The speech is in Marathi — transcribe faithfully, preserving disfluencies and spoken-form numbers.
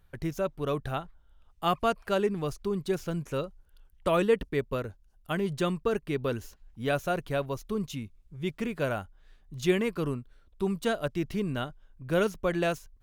साठीचा पुरवठा, आपत्कालीन वस्तूंचे संच, टॉयलेट पेपर आणि जम्पर केबल्स यासारख्या वस्तूंची विक्री करा, जेणेकरून तुमच्या अतिथींना गरज पडल्यास